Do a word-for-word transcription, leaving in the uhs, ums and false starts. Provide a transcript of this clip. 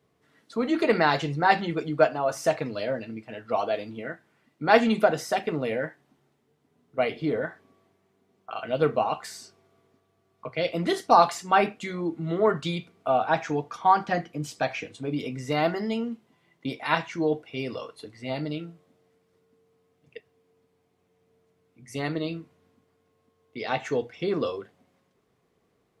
So what you can imagine is, imagine you've got, you've got now a second layer, and then we kind of draw that in here. Imagine you've got a second layer right here, uh, another box, okay, and this box might do more deep uh, actual content inspection, so maybe examining the actual payload, so examining, examining the actual payload